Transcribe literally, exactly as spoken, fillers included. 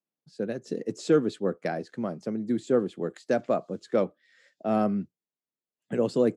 So that's it. It's service work, guys. Come on, somebody do service work. Step up. Let's go. Um, I'd also like